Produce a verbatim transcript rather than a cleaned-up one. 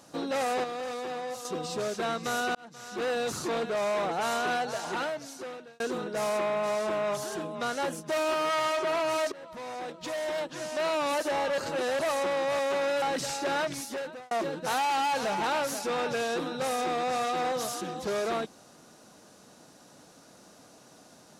چه شدم به خدا الحمدلله. من از دامان پاک مادر خراشتم گدا الحمدلله. تو را